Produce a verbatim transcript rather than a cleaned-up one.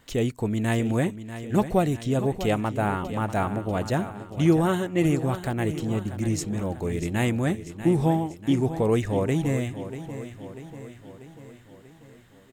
kia ikumi na imwe no kwarikia gukia mathaa mathaa mugwanja riua nirigwakana rikinye degrees mirongo iri na imwe uho igukorwo ihoreire